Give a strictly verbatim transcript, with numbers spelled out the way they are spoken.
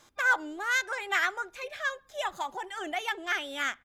ต่ำมากเลยนะมึงใช้เท้าเกี่ยวของคนอื่นได้ยังไงอะ